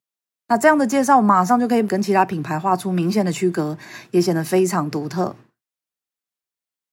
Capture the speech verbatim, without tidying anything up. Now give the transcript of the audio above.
那这样的介绍马上就可以跟其他品牌画出明显的区隔，也显得非常独特。